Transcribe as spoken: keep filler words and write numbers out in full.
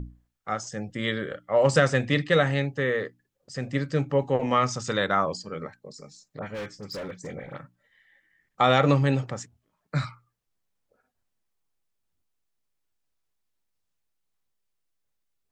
a sentir, o sea, sentir que la gente, sentirte un poco más acelerado sobre las cosas. Las redes sociales tienen a, a darnos menos paciencia.